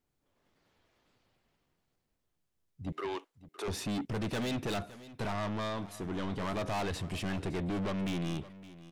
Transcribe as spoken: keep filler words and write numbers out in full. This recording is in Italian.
Di brutto, sì, praticamente la trama, se vogliamo chiamarla tale, è semplicemente che due bambini